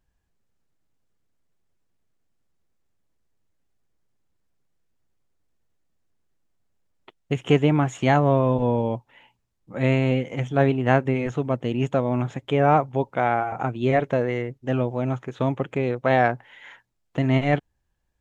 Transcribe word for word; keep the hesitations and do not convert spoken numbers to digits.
Es que es demasiado, eh, es la habilidad de esos bateristas, uno se queda boca abierta de, de lo buenos que son, porque vaya, tener